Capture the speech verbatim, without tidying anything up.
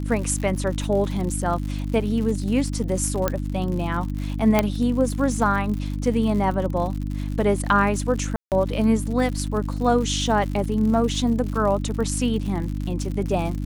Frank Spencer told himself that he was used to this sort of thing now, and that he was resigned to the inevitable. But his eyes were troubled, and his lips were closed shut as he motioned the girl to precede him into the den.